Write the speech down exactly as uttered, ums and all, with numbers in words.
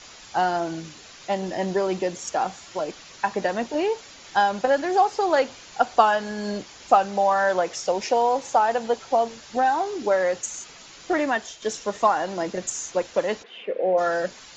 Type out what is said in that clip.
um, and, and really good stuff, like, academically. Um, but then there's also, like, a fun, fun, more, like, social side of the club realm, where it's pretty much just for fun. Like, it's, like, Quidditch or